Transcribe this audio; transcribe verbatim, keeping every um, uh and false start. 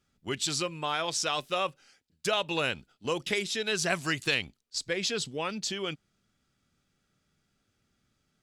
which is a mile south of Dublin. Location is everything. Spacious one, two, and